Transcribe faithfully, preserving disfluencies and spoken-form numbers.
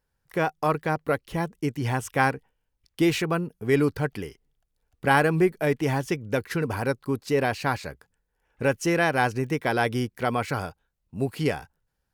का अर्का प्रख्यात इतिहासकार केशवन वेलुथटले प्रारम्भिक ऐतिहासिक दक्षिण भारतको चेरा शासक र चेरा राजनीतिका लागि क्रमशः मुखिया